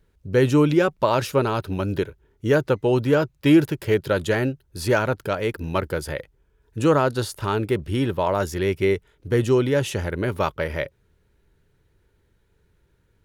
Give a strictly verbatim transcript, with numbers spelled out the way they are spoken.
بیجولیا پارشواناتھ مندر یا تپودیا تیرتھ کھیترا جین زیارت کا ایک مرکز ہے جو راجستھان کے بھیلواڑہ ضلع کے بیجولیا شہر میں واقع ہے۔